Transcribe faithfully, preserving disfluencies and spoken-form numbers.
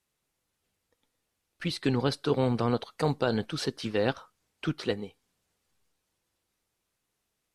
Puisque nous resterons dans notre campagne tout cet hiver, toute l'année.